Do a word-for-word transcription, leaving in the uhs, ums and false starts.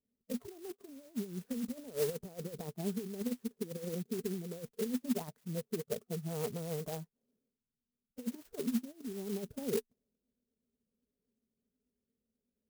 Economic convention container recorded that many computers, including the most innocent acts in the secret from her Aunt Miranda. So that's what you gave me on my plate.